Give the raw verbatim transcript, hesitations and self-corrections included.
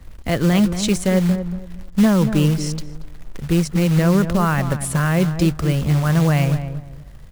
At length she said, "No, beast." The beast made no reply, but sighed deeply and went away.